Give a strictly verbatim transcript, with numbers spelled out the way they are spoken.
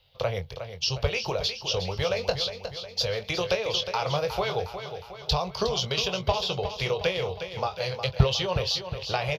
otra gente. Sus películas son muy violentas. Se ven tiroteos, armas de fuego. Tom Cruise, Mission Impossible, tiroteo, explosiones. La gente